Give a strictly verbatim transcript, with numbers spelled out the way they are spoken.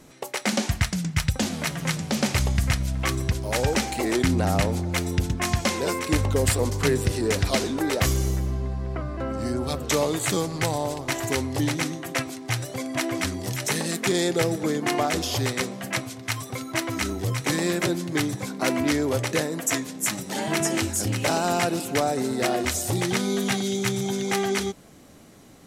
Okay, now let's give God some praise here. Hallelujah. You have done so much for me. You have taken away my shame. You have given me a new identity, identity. And that is why I sing.